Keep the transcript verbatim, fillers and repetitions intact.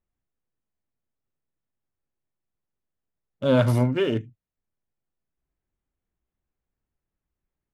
É, vamos ver.